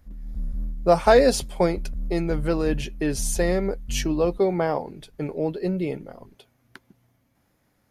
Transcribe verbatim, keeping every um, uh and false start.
The highest point in the village is Sam Chuloco Mound, an old Indian mound.